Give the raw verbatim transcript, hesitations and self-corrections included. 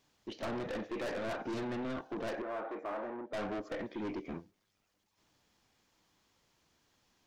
sich damit entweder ihrer Ehemänner oder ihrer Rivalinnen bei Hofe entledigen.